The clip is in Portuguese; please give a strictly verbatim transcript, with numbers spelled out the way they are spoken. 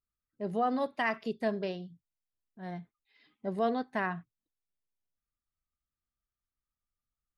Eu vou anotar aqui também. É, eu vou anotar.